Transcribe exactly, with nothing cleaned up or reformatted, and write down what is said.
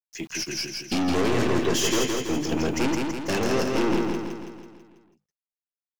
fixos i no hi ha rotació entre matí, tarda i nit.